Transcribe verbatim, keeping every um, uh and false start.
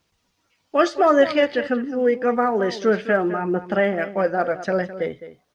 Oes modd i chi edrych yn fwy gofalus drwy'r ffilm am y dre oedd ar y teledu?